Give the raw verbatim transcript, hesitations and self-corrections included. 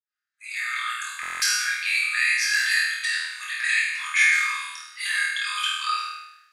gateways that head to Winnipeg, Montreal, and Ottawa.